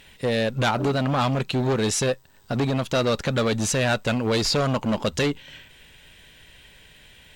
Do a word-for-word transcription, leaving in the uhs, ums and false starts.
dhacdadan ma markii ugu horeysay adiga naftaada aad ka dhawaajisay haatan way soo noqnoqotay